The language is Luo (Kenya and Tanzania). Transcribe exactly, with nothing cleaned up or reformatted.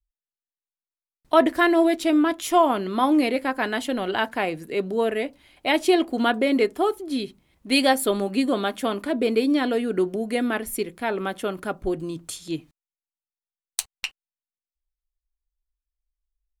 Od kano weche machon ma ong'ere kaka National Archives e buore e achiel kuma bende thoth ji dhiga somo gigo machon ka bende inyalo yudo buge mar sirkal machon ka pod nitie.